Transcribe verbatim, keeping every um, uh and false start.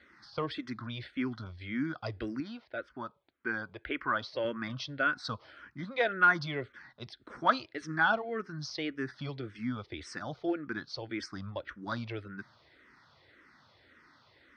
thirty degree field of view. I believe that's what the, the paper I saw mentioned that. So you can get an idea of, it's quite, it's narrower than, say, the field of view of a cell phone, but it's obviously much wider than the